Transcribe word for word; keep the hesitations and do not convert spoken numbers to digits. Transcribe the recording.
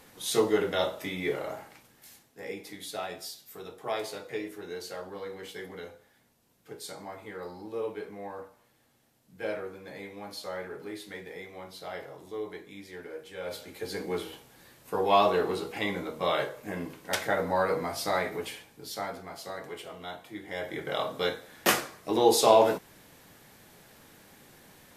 so good about the uh, the A two sights. For the price I paid for this, I really wish they would have put something on here a little bit more better than the A one sight, or at least made the A one sight a little bit easier to adjust, because it was, for a while there, it was a pain in the butt, and I kind of marred up my sight, which the sides of my sight, which I'm not too happy about, but a little solvent